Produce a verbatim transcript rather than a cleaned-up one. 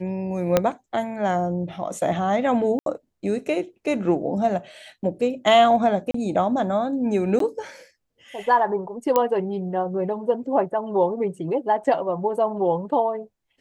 Người ngoài Bắc ăn là họ sẽ hái rau muống ở dưới cái cái ruộng hay là một cái ao hay là cái gì đó mà nó nhiều nước á. Thật ra là mình cũng chưa bao giờ nhìn ờ, người nông dân thu hoạch rau muống, mình chỉ biết ra chợ và mua rau muống thôi.